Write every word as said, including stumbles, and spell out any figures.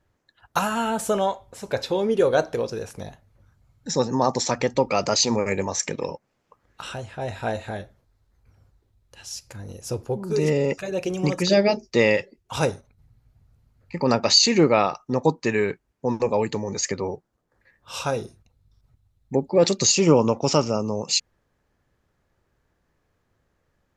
ああ、その、そっか、調味料がってことですね。そうですね。まあ、あと酒とか出汁も入れますけど。はいはいはいはい。確かに。そう、僕、一で、回だけ煮物作っ、肉じゃがってはい。結構なんか汁が残ってるものが多いと思うんですけど、はい。僕はちょっと汁を残さずあの、